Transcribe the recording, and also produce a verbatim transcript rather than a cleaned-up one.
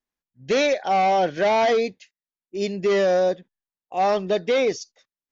They are right in there on the desk.